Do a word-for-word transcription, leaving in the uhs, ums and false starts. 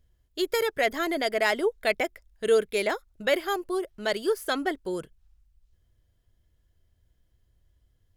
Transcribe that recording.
ఇతర ప్రధాన నగరాలు కటక్, రూర్కెలా, బెర్హాంపూర్ మరియు సంబల్పూర్.